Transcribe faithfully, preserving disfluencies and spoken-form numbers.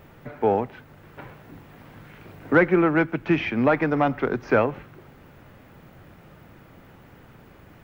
bought, regular repetition, like in the mantra itself,